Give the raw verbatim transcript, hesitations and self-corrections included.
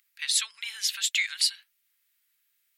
Personlighedsforstyrrelse.